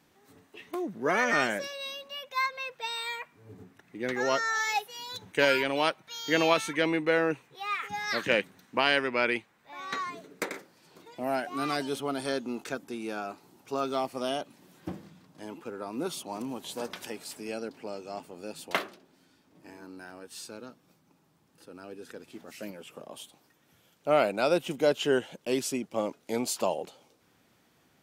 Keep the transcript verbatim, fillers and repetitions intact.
All right. You gonna go watch? Okay, you gonna watch? You gonna watch the gummy bear? Yeah. Okay. Bye, everybody. Bye. All right, and then I just went ahead and cut the uh, plug off of that and put it on this one, which that takes the other plug off of this one, and now it's set up. So now we just got to keep our fingers crossed. All right, now that you've got your A C pump installed,